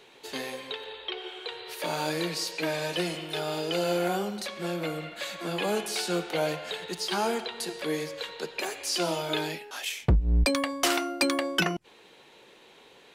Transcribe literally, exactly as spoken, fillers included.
Fire spreading all around my room. My world's so bright, it's hard to breathe, but that's alright. Hush.